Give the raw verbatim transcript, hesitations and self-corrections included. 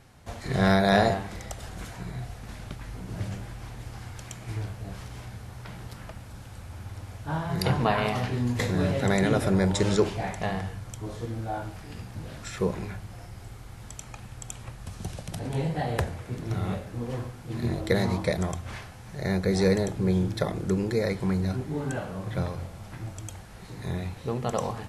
À, đấy. ép em e. À, thằng này nó là phần mềm chuyên dụng. À. Ruộng. Cái này thì kệ nó. Cái dưới này mình chọn đúng cái ấy của mình thôi. Rồi. Đây. Đúng tọa độ.